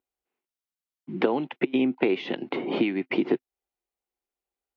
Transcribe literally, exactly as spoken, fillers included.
"Don't be impatient," he repeated.